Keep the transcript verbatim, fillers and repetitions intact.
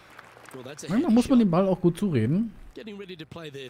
Manchmal muss man dem Ball auch gut zureden.